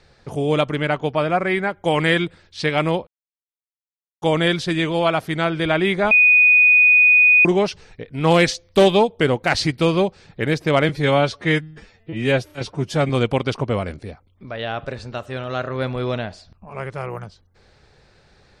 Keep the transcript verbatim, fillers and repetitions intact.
Jugó la primera Copa de la Reina, con él se ganó, con él se llegó a la final de la Liga. Burgos eh, no es todo, pero casi todo en este Valencia Basket, y ya está escuchando Deportes Cope Valencia. Vaya presentación. Hola Rubén, muy buenas. Hola, ¿qué tal? Buenas.